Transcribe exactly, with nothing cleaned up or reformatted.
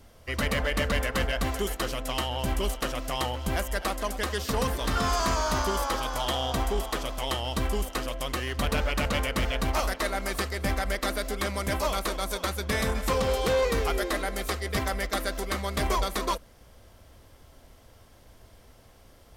Tout ce que j'attends, tout ce que j'attends, est-ce que t'attends quelque chose? Non. Tout ce que j'attends, tout ce que j'attends, tout ce que j'attends des bada bada bada bada. Avec la musique des kamikazes, tout le monde est bon danser, danser, danser, danser. Avec la musique des kamikazes, tout le monde est bon danser, danser.